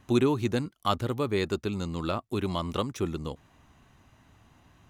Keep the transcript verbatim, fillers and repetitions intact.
പുരോഹിതൻ അഥർവ്വവേദത്തിൽ നിന്നുള്ള ഒരു മന്ത്രം ചൊല്ലുന്നു.